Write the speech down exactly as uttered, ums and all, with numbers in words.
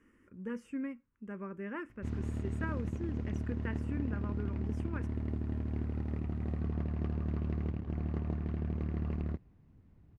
d'assumer, d'avoir des rêves, parce que c'est ça aussi. Est-ce que tu assumes d'avoir de l'ambition? Est-ce que...